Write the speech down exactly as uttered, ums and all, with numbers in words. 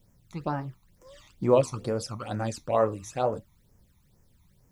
Goodbye. You also give us a, a nice barley salad.